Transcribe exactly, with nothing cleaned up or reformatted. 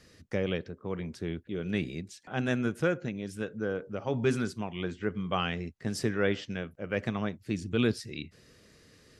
scale it according to your needs. And then the third thing is that the, the whole business model is driven by consideration of, of economic feasibility.